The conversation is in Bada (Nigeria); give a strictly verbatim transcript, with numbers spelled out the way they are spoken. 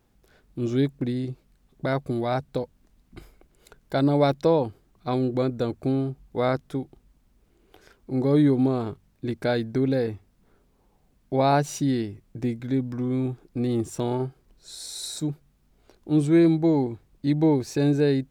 Nzoe-kpli kpakuru wato kana wato angba dankun watu ngo yoma lika idole wasie degree blu ni nsan su nzoe mbo ibo senze